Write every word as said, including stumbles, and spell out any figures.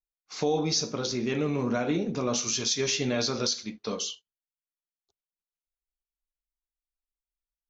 Fou vicepresident honorari de l'Associació Xinesa d'Escriptors.